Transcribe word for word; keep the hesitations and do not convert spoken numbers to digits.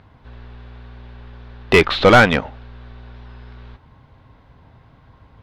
Texto al año.